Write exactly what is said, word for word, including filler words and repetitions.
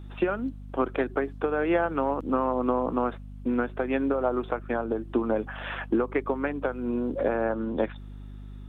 porque el país todavía no no no no, es, no está viendo la luz al final del túnel. Lo que comentan eh,